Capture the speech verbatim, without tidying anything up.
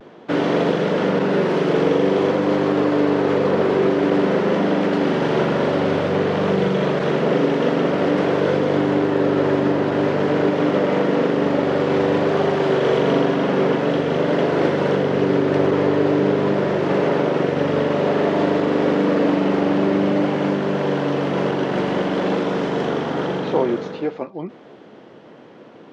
So, jetzt hier von unten.